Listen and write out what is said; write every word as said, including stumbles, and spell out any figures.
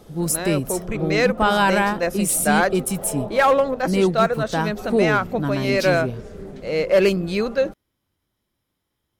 O né? Foi o primeiro presidente dessa entidade. E ao longo dessa história nós tivemos também a companheira é, Helenilda.